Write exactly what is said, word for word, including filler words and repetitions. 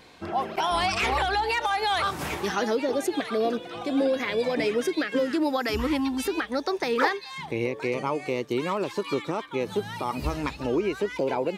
Ôi, trời ơi, ăn được luôn nha mọi người. Thì hỏi thử coi có sức mặt được không? Chứ mua hàng mua body mua sức mặt luôn, chứ mua body mua thêm sức mặt nó tốn tiền lắm. Kìa kìa đâu kìa, chị nói là sức được hết kìa, sức toàn thân mặt mũi gì, sức từ đầu đến